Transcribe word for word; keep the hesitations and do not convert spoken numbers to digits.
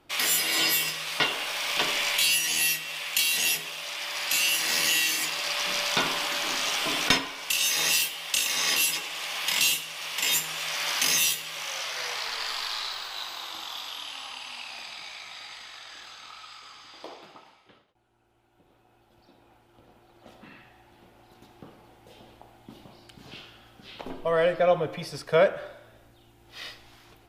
Alright, I got all my pieces cut.